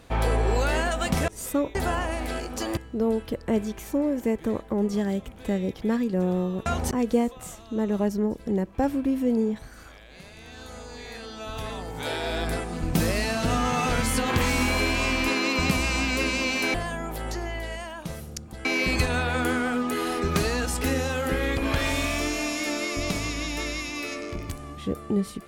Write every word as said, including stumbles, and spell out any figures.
cent. Donc Adixon, vous êtes en, en direct avec Marie-Laure. Agathe, malheureusement, n'a pas voulu venir. Je ne suis